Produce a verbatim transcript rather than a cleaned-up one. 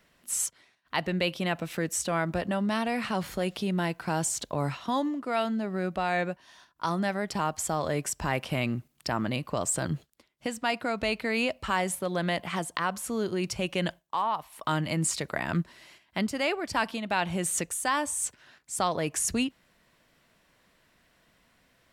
I've been baking up a fruit storm, but no matter how flaky my crust or homegrown the rhubarb, I'll never top Salt Lake's pie king, Dominique Wilson. His micro bakery, Pies the Limit, has absolutely taken off on Instagram. And today we're talking about his success, Salt Lake Sweet,